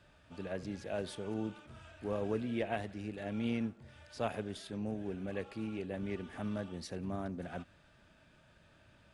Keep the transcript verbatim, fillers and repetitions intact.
عبد العزيز آل سعود وولي عهده الأمين صاحب السمو الملكي الأمير محمد بن سلمان بن عبد